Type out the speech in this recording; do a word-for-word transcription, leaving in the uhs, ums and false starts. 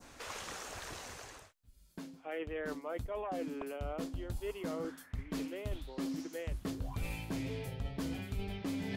Hi there, Michael. I love your videos. Be the man, boy. Be the man.